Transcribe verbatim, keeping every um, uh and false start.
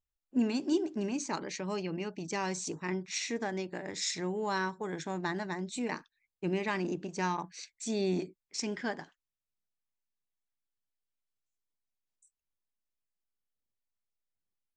你们你你们小的时候有没有比较喜欢吃的那个食物啊，或者说玩的玩具啊，有没有让你比较记忆深刻的？